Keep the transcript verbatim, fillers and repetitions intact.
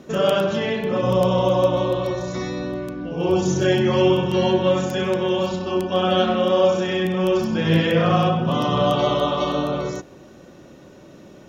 Раді нас, у Senhor volva seu rosto para nós e nos dê a paz.